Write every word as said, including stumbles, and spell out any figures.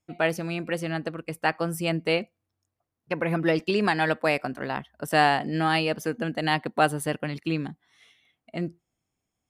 me pareció muy impresionante porque está consciente que, por ejemplo, el clima no lo puede controlar. O sea, no hay absolutamente nada que puedas hacer con el clima. En-